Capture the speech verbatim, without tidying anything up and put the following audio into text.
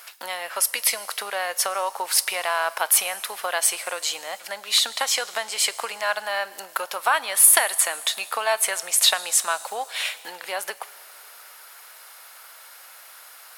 Hospicjum, które co roku wspiera pacjentów oraz ich rodziny. W najbliższym czasie odbędzie się kulinarne gotowanie z sercem, czyli kolacja z mistrzami smaku. Gwiazdy